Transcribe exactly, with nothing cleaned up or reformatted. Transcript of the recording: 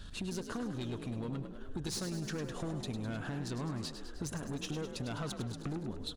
She was a kindly-looking woman, with the same dread haunting her hazel eyes as that which lurked in her husband's blue ones.